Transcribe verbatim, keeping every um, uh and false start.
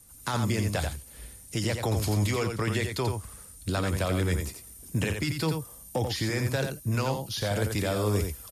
ambiental. Ella confundió el proyecto, lamentablemente. Repito, Occidental no se ha retirado de